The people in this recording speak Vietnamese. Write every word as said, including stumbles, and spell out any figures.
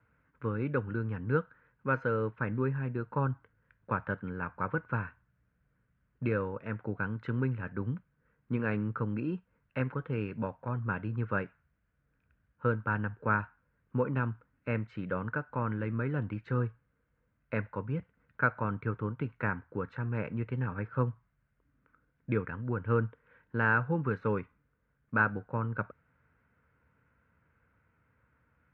Với đồng lương nhà nước và giờ phải nuôi hai đứa con, quả thật là quá vất vả. Điều em cố gắng chứng minh là đúng, nhưng anh không nghĩ em có thể bỏ con mà đi như vậy. Hơn ba năm qua, mỗi năm em chỉ đón các con lấy mấy lần đi chơi. Em có biết các con thiếu thốn tình cảm của cha mẹ như thế nào hay không? Điều đáng buồn hơn là hôm vừa rồi, ba bố con gặp